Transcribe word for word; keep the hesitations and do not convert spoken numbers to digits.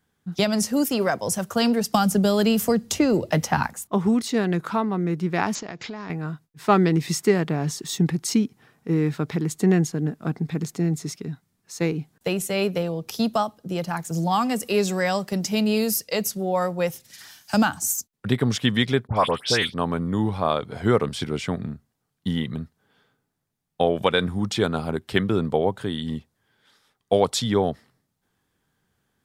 Yemen's Houthi rebels have claimed responsibility for two attacks. Og Houthierne kommer med diverse erklæringer for at manifestere deres sympati øh, for palæstinenserne og den palæstinensiske sag. They say they will keep up the attacks as long as Israel continues its war with Hamas. Og det kan måske virke lidt paradoksalt, når man nu har hørt om situationen i Yemen, og hvordan Houthierne har kæmpet en borgerkrig i over ti år.